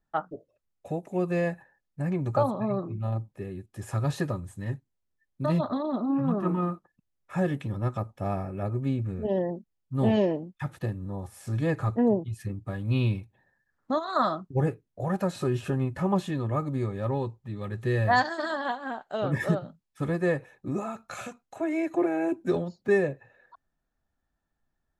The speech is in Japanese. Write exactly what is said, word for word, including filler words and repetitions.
あ、高校で何部う活入るかんうん。なって言って探してたんですね。うんで、たまたうんうん。ま入る気のなかったラグビー部うん。のうん。キャプテンのすげえかっうん。こいい先輩に、あ俺、俺たちと一緒に魂のラグビーをやろうって言われあ、て、ああ、それ、うんうん。それで、うわ、かっこいいこれって思って、